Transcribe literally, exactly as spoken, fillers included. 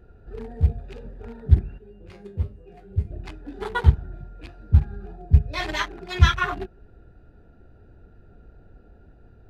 Yan, malapit na makakahapon.